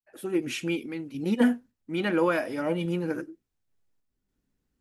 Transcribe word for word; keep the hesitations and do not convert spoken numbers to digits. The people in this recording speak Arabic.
سوري، مش مي من دي مينا، مينا اللي هو يراني مينا ده.